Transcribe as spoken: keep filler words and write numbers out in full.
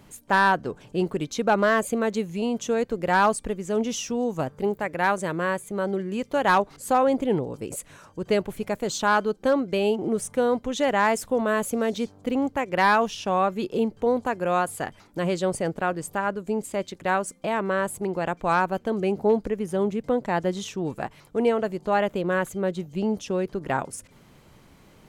Estado. Em Curitiba, máxima de vinte e oito graus, previsão de chuva, trinta graus é a máxima no litoral, sol entre nuvens. O tempo fica fechado também nos Campos Gerais, com máxima de trinta graus, chove em Ponta Grossa. Na região central do estado, vinte e sete graus é a máxima em Guarapuava, também com previsão de pancada de chuva. União da Vitória tem máxima de vinte e oito graus.